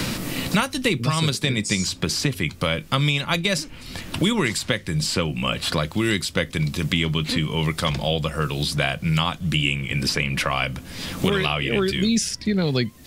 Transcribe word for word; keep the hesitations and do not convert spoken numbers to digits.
Not that they promised anything specific, but, I mean, I guess we were expecting so much. Like, we were expecting to be able to overcome all the hurdles that not being in the same tribe would or, allow you or to do. Or at least, you know, like,